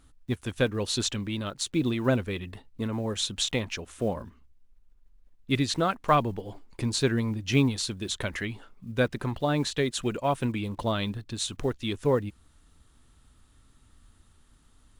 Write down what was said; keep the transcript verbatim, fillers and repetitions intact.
if the federal system be not speedily renovated in a more substantial form. It is not probable, considering the genius of this country, that the complying states would often be inclined to support the authority